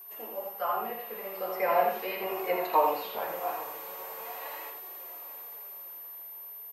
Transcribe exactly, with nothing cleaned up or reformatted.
uns damit für den sozialen Frieden in Traunstein ein.